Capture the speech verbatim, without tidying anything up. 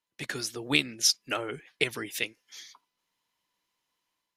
Because the winds know everything.